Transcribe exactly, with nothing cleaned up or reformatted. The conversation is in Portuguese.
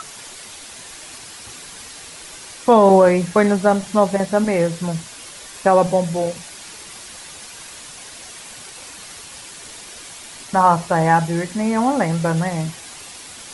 Foi, foi nos anos noventa mesmo que ela bombou. Nossa, é, a Britney é uma lenda, né?